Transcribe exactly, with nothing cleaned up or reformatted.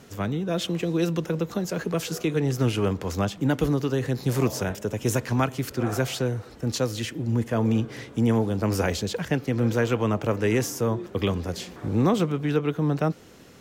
W dalszym ciągu jest, bo tak do końca chyba wszystkiego nie zdążyłem poznać i na pewno tutaj chętnie wrócę. W te takie zakamarki, w których zawsze ten czas gdzieś umykał mi i nie mogłem tam zajrzeć, a chętnie bym zajrzał, bo naprawdę jest co oglądać. No, żeby być dobry komendant,